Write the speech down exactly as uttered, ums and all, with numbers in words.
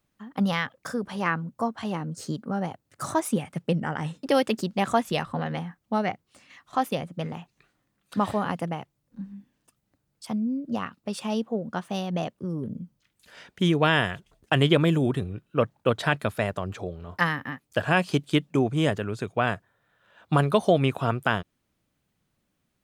อะ อันเนี้ยคือพยายาม ก็พยายามคิดว่าแบบข้อเสียจะเป็นอะไร พี่โจ้จะคิดในข้อเสียของมันไหมว่าแบบข้อเสียจะเป็นไร บางคนอาจจะแบบ อืม ฉันอยากไปใช้ผงกาแฟแบบอื่น พี่ว่าอันนี้ยังไม่รู้ถึงรส รสชาติกาแฟตอนชงเนาะ อา ๆ แต่ถ้าคิด ๆ ดูพี่อาจจะรู้สึกว่า มันก็คงมีความต่าง